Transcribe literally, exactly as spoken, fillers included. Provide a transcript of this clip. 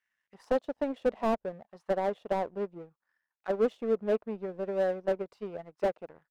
If such a thing should happen as that I should outlive you, I wish you would make me your literary legatee and executor.